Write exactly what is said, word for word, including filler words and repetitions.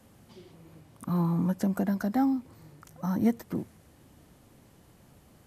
Uh, macam kadang-kadang uh, ya tu